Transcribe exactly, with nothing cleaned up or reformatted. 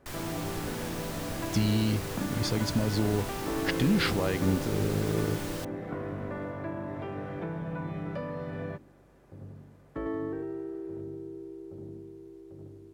die, ich sage jetzt mal so, stillschweigend äh,